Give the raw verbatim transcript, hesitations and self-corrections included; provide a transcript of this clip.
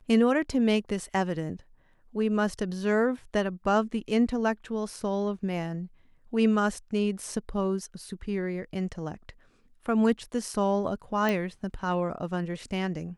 In order to make this evident, we must observe that above the intellectual soul of man, we must needs suppose a superior intellect, from which the soul acquires the power of understanding.